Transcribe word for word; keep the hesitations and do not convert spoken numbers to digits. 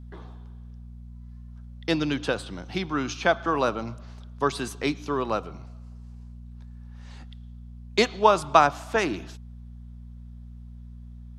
in the New Testament. Hebrews chapter eleven, verses eight through eleven. It was by faith